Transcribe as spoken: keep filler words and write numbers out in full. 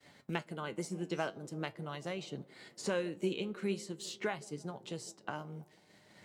mechani- this is the development of mechanization. So the increase of stress is not just um,